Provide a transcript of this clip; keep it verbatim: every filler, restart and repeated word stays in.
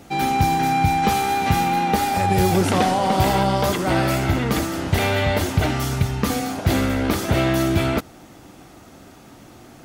And it was all right.